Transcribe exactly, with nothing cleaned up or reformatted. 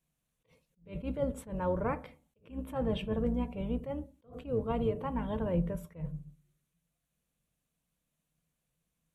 Begibeltzen haurrak ekintza desberdinak egiten toki ugarietan ager daitezke.